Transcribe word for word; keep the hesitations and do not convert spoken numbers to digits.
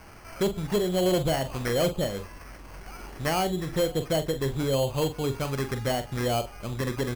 This is getting a little bad for me. Okay. Now I need to take a second to heal. Hopefully somebody can back me up. I'm gonna get